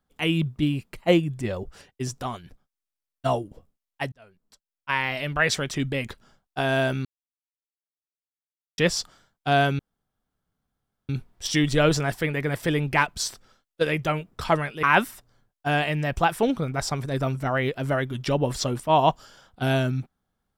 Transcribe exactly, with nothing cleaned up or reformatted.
A B K deal is done. No, I don't. I Embracer are too big. Um, just um, studios, and I think they're going to fill in gaps that they don't currently have uh, in their platform, and that's something they've done very a very good job of so far. Um,